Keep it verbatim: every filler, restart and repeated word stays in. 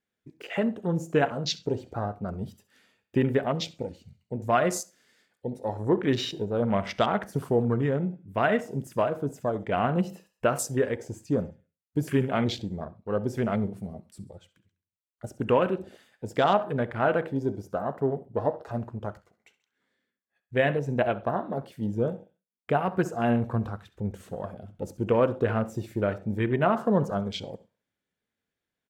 Kennt uns der Ansprechpartner nicht, den wir ansprechen und weiß, uns auch wirklich, sagen wir mal, stark zu formulieren, weiß im Zweifelsfall gar nicht, dass wir existieren, bis wir ihn angeschrieben haben oder bis wir ihn angerufen haben zum Beispiel. Das bedeutet, es gab in der Kaltakquise bis dato überhaupt keinen Kontaktpunkt. Während es in der Warmakquise gab es einen Kontaktpunkt vorher. Das bedeutet, der hat sich vielleicht ein Webinar von uns angeschaut.